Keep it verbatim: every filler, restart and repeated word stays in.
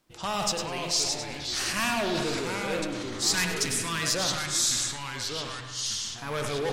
part at least, how the Word sanctifies us. However, what